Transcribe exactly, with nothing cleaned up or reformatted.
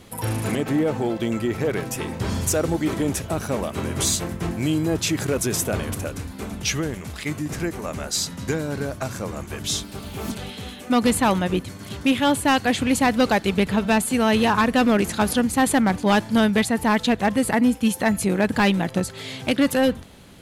Media Holding-ი ჰერეთი წარმოგიდგენთ ახალ ამბებს ნინა ჩიხრაძესთან ერთად. ჩვენ ვყიდით რეკლამას და არა ახალ ამბებს. მოგესალმებით. მიხეილ სააკაშვილის ადვოკატი ბექა ვასილაია არ გამორიცხავს, რომ სასამართლო ათ ნოემბერსაც არ ჩატარდეს ან ის დისტანციურად გაიმართოს. ეგრეთ